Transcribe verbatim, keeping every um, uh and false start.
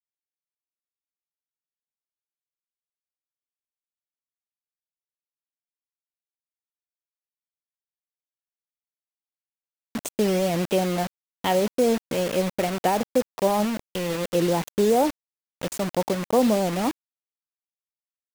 Sí, entiendo. A veces eh, enfrentarse con eh, el vacío es un poco incómodo, ¿no?